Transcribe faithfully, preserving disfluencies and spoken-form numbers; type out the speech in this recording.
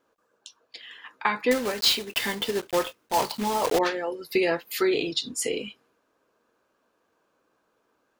After which he returned to the Baltimore Orioles via free agency.